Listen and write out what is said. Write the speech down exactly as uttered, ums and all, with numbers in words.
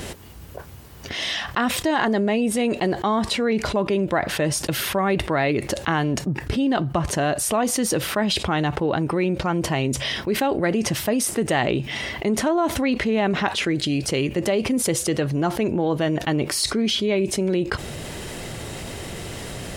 After an amazing and artery-clogging breakfast of fried bread and peanut butter, slices of fresh pineapple and green plantains, we felt ready to face the day. Until our three p.m. hatchery duty, the day consisted of nothing more than an excruciatingly